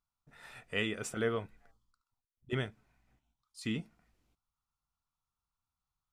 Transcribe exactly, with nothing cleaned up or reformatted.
Hey, hasta luego. Dime. ¿Sí?